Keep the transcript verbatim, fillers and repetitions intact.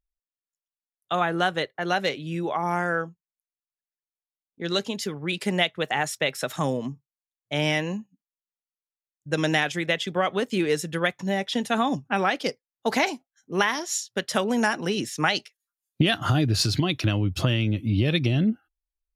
Oh, I love it. I love it. You are, you're looking to reconnect with aspects of home, and the menagerie that you brought with you is a direct connection to home. I like it. Okay. Last, but totally not least, Mike. Yeah. Hi, this is Mike, and I'll be playing yet again